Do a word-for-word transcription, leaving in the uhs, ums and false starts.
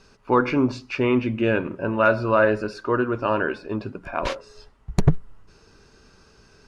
Fortunes change again, and Lazuli is escorted with honors into the palace.